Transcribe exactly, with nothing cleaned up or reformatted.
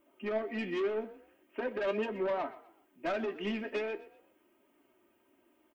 qui ont eu lieu ces derniers mois dans l'Église et